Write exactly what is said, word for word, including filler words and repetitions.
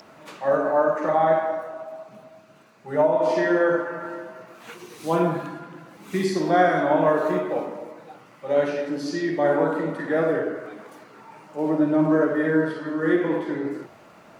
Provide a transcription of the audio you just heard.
our, our tribe. We all share one piece of land, all our people. But as you can see, by working together over the number of years, we were able to